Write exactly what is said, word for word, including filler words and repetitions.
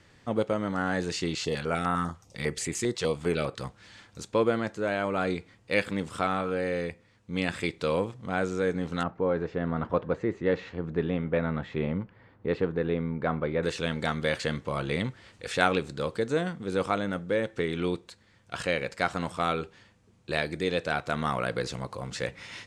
הרבה פעמים היה איזושהי שאלה בסיסית שהובילה אותו. אז פה באמת זה היה אולי איך נבחר מי הכי טוב, ואז נבנה פה איזה שהם הנחות בסיס. יש הבדלים בין אנשים, יש הבדלים גם בידע שלהם, גם באיך שהם פועלים. אפשר לבדוק את זה, וזה יוכל לנבא פעילות אחרת. ככה נוכל להגדיל את ההתאמה אולי באיזשהו מקום,